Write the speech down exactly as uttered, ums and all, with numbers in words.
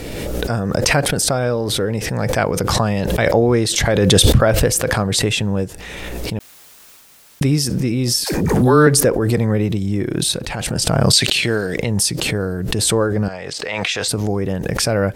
um, attachment styles or anything like that with a client, I always try to just preface the conversation with, you know, These these words that we're getting ready to use, attachment style, secure, insecure, disorganized, anxious, avoidant, et cetera,